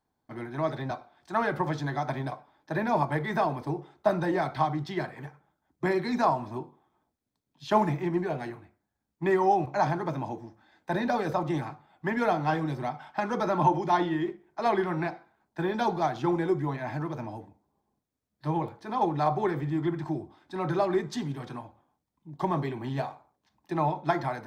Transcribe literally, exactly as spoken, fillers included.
မပြောလို့ကျွန်တော်ကသတင်းတော့ကျွန်တော်ရဲ့ professional ကသတင်းတော့သတင်းတော့ဟာဘယ်ကိစ္စအောင်မဆိုတန်တရာထားပြီးကြည့်ရတယ်ဗျဘယ်ကိစ္စအောင်မဆိုရှုံးနေအင်းမင်းပြောတာငါယုံနေနေအောင်အဲ့ဒါ one hundred percent မဟုတ်ဘူးသတင်းတော့ရဲ့စောက်ချင်းဟာမင်းပြောတာငါယုံနေဆိုတာ one hundred percent မဟုတ်ဘူးသားကြီးအဲ့လောက်လေးတော့နဲ့သတင်းတော့ကယုံတယ်လို့ပြောရင် one hundred percent မဟုတ်ဘူးတော့ဟုတ်လားကျွန်တော်လာပို့တဲ့ video clip တစ်ခုကျွန်တော်ဒီလောက်လေးကြည့်ပြီးတော့ကျွန်တော် comment ပေးလို့မရကျွန်တော် like ထားတဲ့